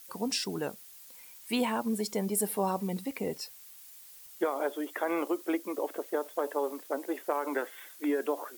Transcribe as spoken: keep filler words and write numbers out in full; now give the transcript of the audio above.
Grundschule. Wie haben sich denn diese Vorhaben entwickelt? Ja, also ich kann rückblickend auf das Jahr zwanzig zwanzig sagen, dass wir doch